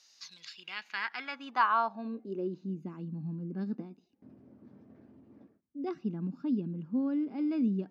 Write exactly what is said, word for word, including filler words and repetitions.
من الخلافة الذي دعاهم إليه زعيمهم البغدادي. داخل مخيم الهول الذي